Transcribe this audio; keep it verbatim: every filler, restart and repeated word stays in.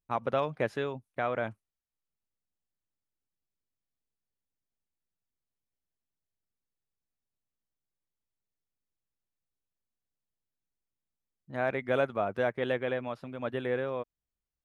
आप बताओ कैसे हो, क्या हो रहा है। यार ये गलत बात है, अकेले अकेले मौसम के मजे ले रहे हो।